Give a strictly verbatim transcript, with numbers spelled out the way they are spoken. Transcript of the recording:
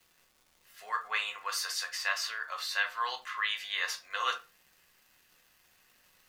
Fort Wayne was the successor of several previous military